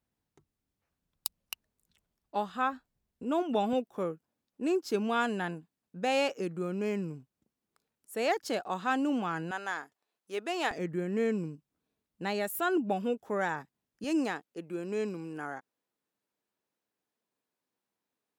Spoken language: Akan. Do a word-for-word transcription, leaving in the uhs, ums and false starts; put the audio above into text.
Ɔha no mbɔho kor ne nkyɛmu anan bɛyɛ eduonu enum. Sɛ yɛkyɛ ɔha no mu anan a, yebenya aduonu enum. Na yɛsan bɔ ho kor a, yenya aduonu enum nara.